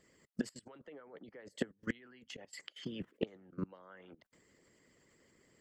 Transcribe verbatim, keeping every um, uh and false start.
This is one thing I want you guys to really just keep in mind.